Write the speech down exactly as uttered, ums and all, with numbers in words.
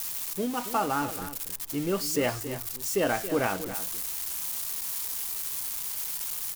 uma palavra, e meu servo será curado.